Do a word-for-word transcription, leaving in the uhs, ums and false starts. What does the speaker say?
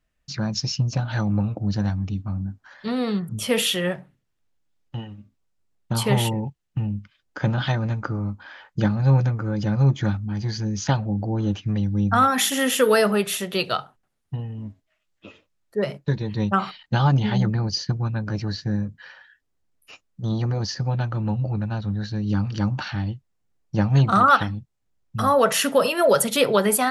喜欢吃新疆还有蒙古这两个地方的。嗯，嗯确实嗯，然确实。后嗯，可能还有那个羊肉那个羊肉卷吧，就是下火锅也挺美味的。啊，是是是，我也会吃这个。嗯，对，对对对。然后然后你还有没嗯，有吃过那个就是你有没有吃过那个蒙古的那种就是羊羊排，羊肋骨啊排？啊，嗯我吃过，因为我在这我在加拿